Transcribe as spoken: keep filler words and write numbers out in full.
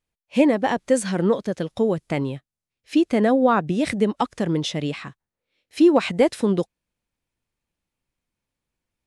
هنا بقى بتظهر نقطة القوة التانية، في تنوع بيخدم أكتر من شريحة، في وحدات فندق